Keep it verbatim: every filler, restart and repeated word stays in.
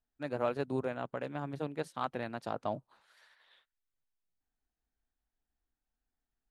अपने घर वाले से दूर रहना पड़े, मैं हमेशा उनके साथ रहना चाहता हूँ।